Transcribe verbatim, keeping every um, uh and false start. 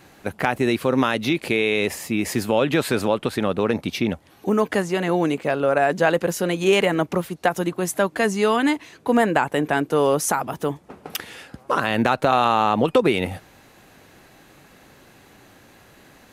Mercati dei formaggi che si, si svolge o si è svolto sino ad ora in Ticino. Un'occasione unica, allora già le persone ieri hanno approfittato di questa occasione. Com'è andata intanto sabato? Ma è andata molto bene.